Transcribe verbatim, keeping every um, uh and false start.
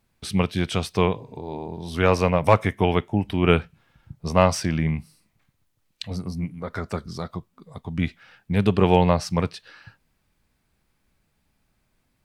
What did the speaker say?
Smrť je často zviazaná v akékoľvek kultúre s násilím. Tak, tak, ako, akoby nedobrovoľná smrť